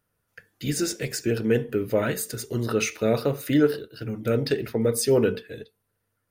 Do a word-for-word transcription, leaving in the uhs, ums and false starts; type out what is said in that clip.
Dieses Experiment beweist, dass unsere Sprache viel redundante Information enthält.